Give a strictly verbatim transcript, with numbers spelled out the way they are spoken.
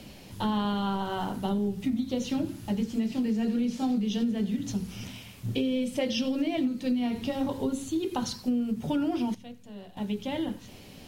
à, bah, aux publications à destination des adolescents ou des jeunes adultes. Et cette journée, elle nous tenait à cœur aussi parce qu'on prolonge en fait avec elle